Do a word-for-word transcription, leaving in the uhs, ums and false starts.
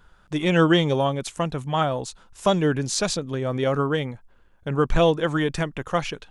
The inner ring along its front of miles thundered incessantly on the outer ring, and repelled every attempt to crush it.